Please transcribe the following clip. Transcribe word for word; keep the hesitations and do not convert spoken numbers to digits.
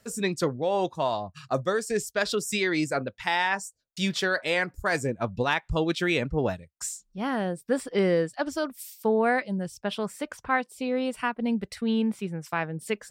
Listening to Roll Call, a Versus special series on the past, future, and present of Black poetry and poetics. Yes, this is episode four in the special six-part series happening between seasons five and six